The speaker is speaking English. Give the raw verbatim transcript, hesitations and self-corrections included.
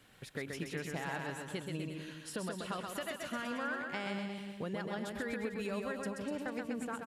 great teachers have as kids need so much help. Set a timer, and when that lunch period would be over, it's okay if everything's not